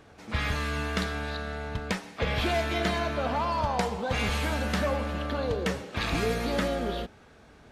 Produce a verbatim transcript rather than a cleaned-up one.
Checking out the halls, making sure the coast is clear. Looking in the